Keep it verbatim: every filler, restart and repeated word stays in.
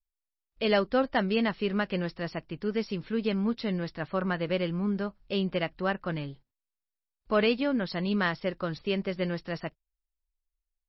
El autor también afirma que nuestras actitudes influyen mucho en nuestra forma de ver el mundo e interactuar con él. Por ello nos anima a ser conscientes de nuestras actitudes